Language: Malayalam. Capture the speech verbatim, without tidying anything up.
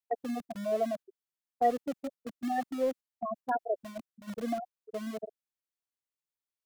സമ്മേളനത്തിൽ പരിശുദ്ധ ഇഗ്നാത്തിയോസ് സാക്ഷാത്കാരം മന്ത്രിമാർ തുടങ്ങിയവർ